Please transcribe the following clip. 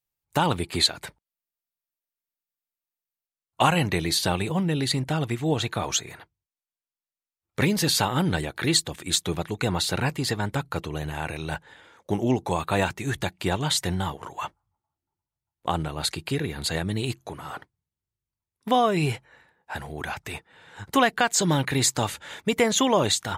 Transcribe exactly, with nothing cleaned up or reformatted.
Talvikisat. Arendelissä oli onnellisin talvi vuosikausiin. Prinsessa Anna ja Kristoff istuivat lukemassa rätisevän takkatulen äärellä, kun ulkoa kajahti yhtäkkiä lasten naurua. Anna laski kirjansa ja meni ikkunaan. Voi, hän huudahti. Tule katsomaan, Kristoff, miten suloista.